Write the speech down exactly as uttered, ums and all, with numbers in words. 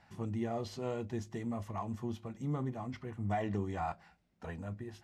von dir aus äh, das Thema Frauenfußball immer wieder ansprechen, weil du ja Trainer bist.